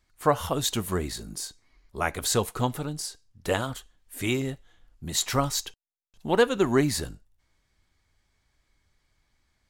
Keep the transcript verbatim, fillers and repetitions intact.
for a host of reasons. Lack of self-confidence, doubt, fear, mistrust, whatever the reason.